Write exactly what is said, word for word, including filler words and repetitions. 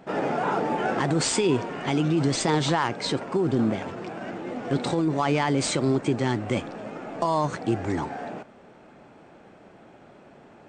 Adossé à l'église de Saint-Jacques sur Coudenberg, le trône royal est surmonté d'un dais, or et blanc.